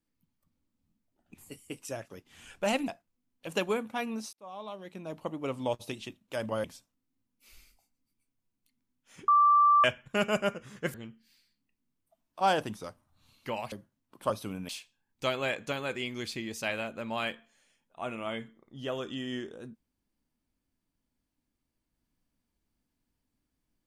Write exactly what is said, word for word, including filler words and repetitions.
Exactly. But having that, if they weren't playing this style, I reckon they probably would have lost each game by eggs. Yeah. if, I think so. Gosh. Close to an inch. Don't let don't let the English hear you say that. They might, I don't know, yell at you.